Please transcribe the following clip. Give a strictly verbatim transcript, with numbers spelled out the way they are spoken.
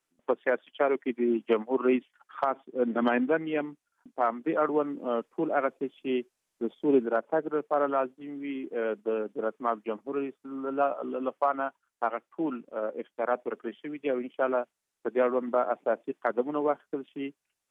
په سیاسي چارو کې د جمهور رئیس خاص نماینده یم. په همدې اړوند ټول هغه څه چې د سولې د راتګ لپاره لازم وي د رسمي جمهور رئیس لخوا هغه ټول اختیارات ورکړل شوي دي او ان شاء الله په دې اړوند به اساسي قدمونه واخیستل شي.